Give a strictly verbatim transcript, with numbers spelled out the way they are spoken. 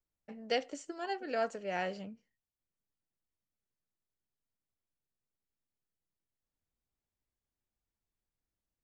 Deve ter sido maravilhosa a viagem.